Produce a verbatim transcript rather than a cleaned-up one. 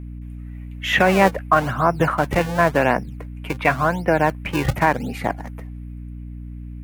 شاید آنها به خاطر ندارند که جهان دارد پیرتر میشود.